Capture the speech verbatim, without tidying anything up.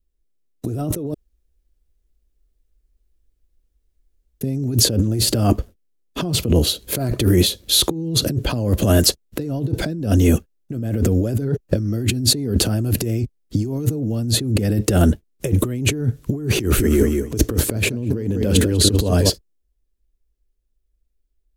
Without the one thing would suddenly stop. Hospitals, factories, schools, and power plants, they all depend on you. No matter the weather, emergency, or time of day, you're the ones who get it done. At Grainger, we're here for you with professional-grade industrial supplies.